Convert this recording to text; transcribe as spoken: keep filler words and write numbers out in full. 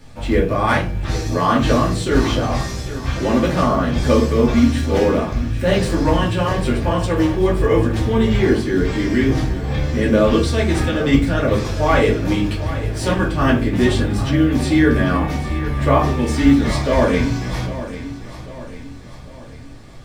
To you by Ron John Surf Shop, one of a kind, Cocoa Beach, Florida. Thanks for Ron John's, our sponsor report for over twenty years here at Guru. And uh, looks like it's going to be kind of a quiet week. Summertime conditions, June's here now. Tropical season starting.